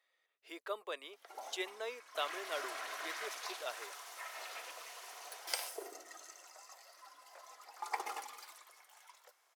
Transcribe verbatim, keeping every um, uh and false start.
ही company Chennai, Tamil Nadu येथे स्थित आहे.